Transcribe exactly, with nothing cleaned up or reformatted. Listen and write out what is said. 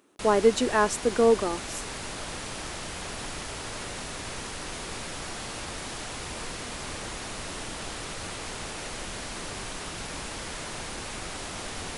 Why did you ask the Golgoths?